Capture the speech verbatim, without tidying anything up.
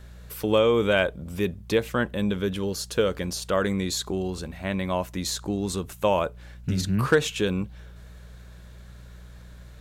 flow that the different individuals took in starting these schools and handing off these schools of thought, these mm-hmm. Christian